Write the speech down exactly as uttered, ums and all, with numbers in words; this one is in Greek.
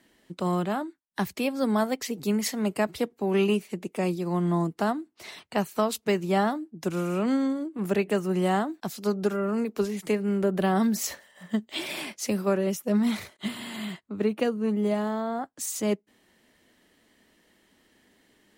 Τώρα, αυτή η εβδομάδα ξεκίνησε με κάποια πολύ θετικά γεγονότα, καθώς παιδιά, ντρρρρρν, βρήκα δουλειά. Αυτό το ντρρρρρν υποτίθεται ήταν τα drums. Συγχωρέστε με. Βρήκα δουλειά σε